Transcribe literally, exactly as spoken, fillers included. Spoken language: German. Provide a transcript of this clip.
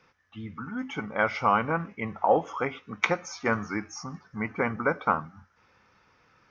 Die Blüten erscheinen in aufrechten Kätzchen sitzend mit den Blättern.